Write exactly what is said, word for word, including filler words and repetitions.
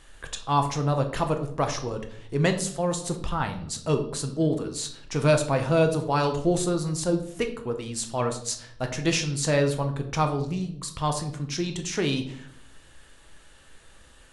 after another covered with brushwood, immense forests of pines, oaks, and alders, traversed by herds of wild horses, and so thick were these forests that tradition says one could travel leagues passing from tree to tree